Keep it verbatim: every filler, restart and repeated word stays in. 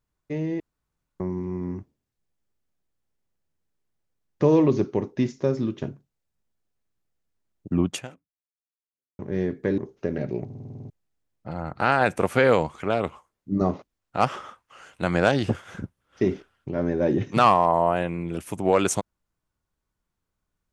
Eh, mm, todos los deportistas luchan. Lucha. Eh, pelo, tenerlo. Ah, ah, el trofeo, claro. No, Ah, la medalla. sí, la medalla. No, en el fútbol son